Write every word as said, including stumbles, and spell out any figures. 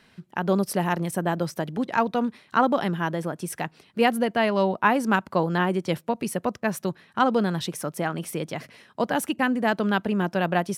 A do nocľahárne sa dá dostať buď autom, alebo em há dé z letiska. Viac detailov aj s mapkou nájdete v popise podcastu alebo na našich sociálnych sieťach. Otázky kandidátom na primátora Bratislavy